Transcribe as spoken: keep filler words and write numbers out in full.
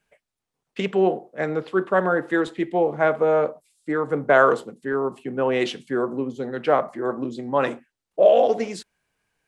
people, and the three primary fears people have a fear of embarrassment, fear of humiliation, fear of losing their job, fear of losing money. All these